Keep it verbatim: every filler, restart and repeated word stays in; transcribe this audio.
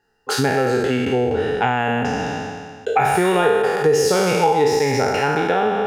met loads of people, and I feel like there's so many obvious things that can be done,